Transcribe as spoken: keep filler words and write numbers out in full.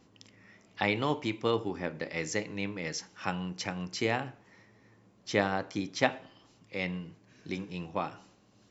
I know people who have the exact name as Hang Chang Chieh Chia Tee Chiak and Linn In Hua